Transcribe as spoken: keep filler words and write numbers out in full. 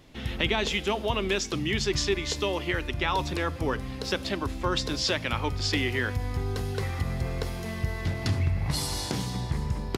Hey guys, you don't want to miss the Music City Stroll here at the Gallatin Airport, September first and second. I hope to see you here.